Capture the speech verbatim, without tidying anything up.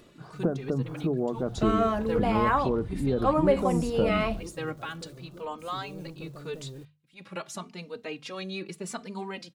could do is that anyone you could talk to. รู้แล้วก็มึงเป็นคนดีไง Is there a band of people online that you could, if you put up something, would they join you? Is there something already